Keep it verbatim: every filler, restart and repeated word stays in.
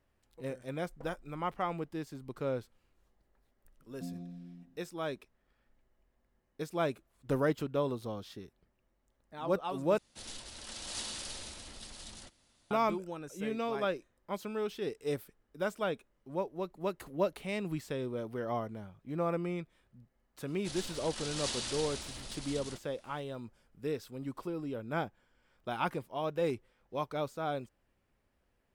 Okay. And, and that's that. My problem with this is because, listen, it's like, it's like the Rachel Dolezal shit. I was, what? I was what? I no, do want to say, you know, like, like on some real shit. If that's like, what, what, what, what can we say that we are now? You know what I mean? To me, this is opening up a door to, to be able to say I am this when you clearly are not. Like I can all day walk outside and